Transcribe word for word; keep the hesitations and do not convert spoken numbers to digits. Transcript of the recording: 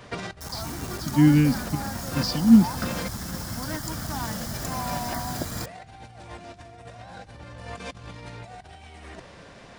to do this, this youth.